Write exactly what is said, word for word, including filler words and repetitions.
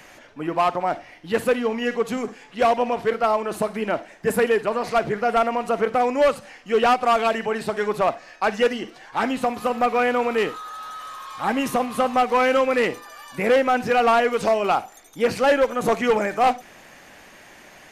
म यो बाटोमा यसरी होमिएको छु कि अब म फिर्ता आउन सक्दिनँ। त्यसैले ज जसलाई फिर्ता जान मन छ फिर्ता हुनुहोस्। यो यात्रा अगाडि बढिसकेको छ। आज यदि हामी संसदमा गएनौँ भने हामी संसदमा गएनौँ भने धेरै मान्छेलाई लागेको छ होला यसलाई रोक्न सकियो भने त